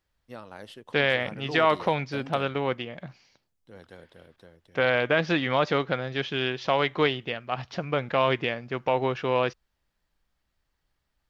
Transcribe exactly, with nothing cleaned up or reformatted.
样来是控制它的落点，对，你就要控制它的落点。对对对对对。对，但是羽毛球可能就是稍微贵一点吧，成本高一点，就包括说